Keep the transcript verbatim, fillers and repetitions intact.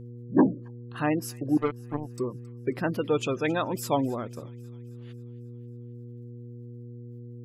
Heinz Rudolf Hupe, bekannter deutscher Sänger und Songwriter.